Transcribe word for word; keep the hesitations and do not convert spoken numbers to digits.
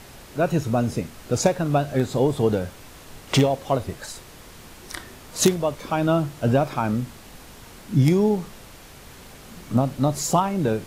That is one thing. The second one is also the geopolitics. Think about China at that time. You not not sign the